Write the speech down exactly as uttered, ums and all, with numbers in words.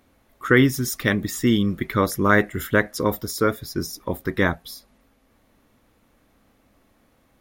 Crazes can be seen because light reflects off the surfaces of the gaps.